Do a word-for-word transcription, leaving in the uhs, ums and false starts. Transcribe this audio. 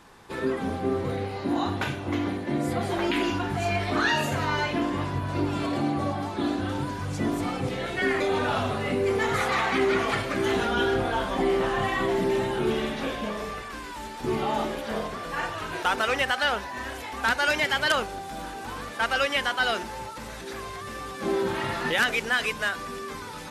Tatalon niya, tatalon. Tatalon niya, tatalon. Tatalon niya, tatalon. Yan, gitna, gitna.